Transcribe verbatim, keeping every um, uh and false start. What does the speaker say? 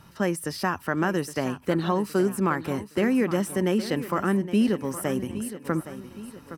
place to shop for Mother's Day, then Whole Foods Market. They're your destination for unbeatable savings. From